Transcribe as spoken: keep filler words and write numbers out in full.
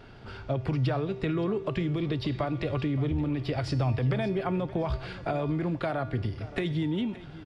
pour jàll te loolu oto yu bëri da ciy paan te oto yu bëri mën na ci accidenté beneen bi am na ko wax mbirum car rapide yi tey jii nii